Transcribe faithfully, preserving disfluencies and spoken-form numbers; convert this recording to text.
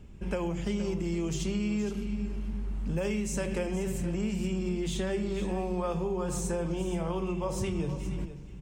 التوحيد يشير ليس كمثله شيء وهو السميع البصير.